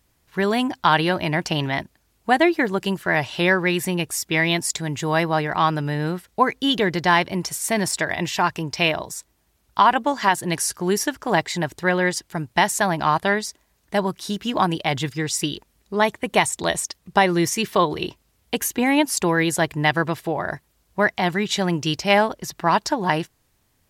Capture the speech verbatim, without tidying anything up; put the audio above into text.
Rilling Audio Entertainment. Whether you're looking for a hair-raising experience to enjoy while you're on the move or eager to dive into sinister and shocking tales, Audible has an exclusive collection of thrillers from best-selling authors that will keep you on the edge of your seat, like The Guest List by Lucy Foley. Experience stories like never before, where every chilling detail is brought to life